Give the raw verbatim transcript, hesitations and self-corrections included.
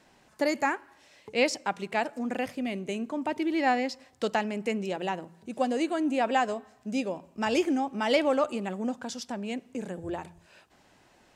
Treta es aplicar un régimen de incompatibilidades totalmente endiablado. Y cuando digo endiablado, digo maligno, malévolo y en algunos casos también irregular.